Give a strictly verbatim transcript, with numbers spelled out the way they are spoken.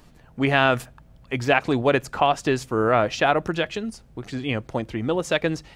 We have exactly what its cost is for uh, shadow projections, which is you know zero point three milliseconds,